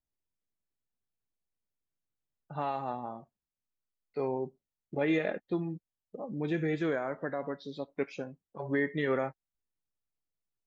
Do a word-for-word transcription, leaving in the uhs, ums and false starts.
हाँ हाँ हाँ। तो वही है, तुम मुझे भेजो यार फटाफट से सब्सक्रिप्शन, अब वेट नहीं हो रहा।